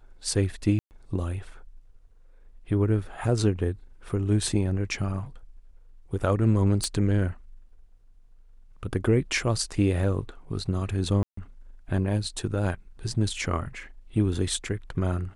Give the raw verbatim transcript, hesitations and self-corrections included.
safety, life, he would have hazarded for Lucy and her child, without a moment's demur. But the great trust he held was not his own, and as to that business charge, he was a strict man.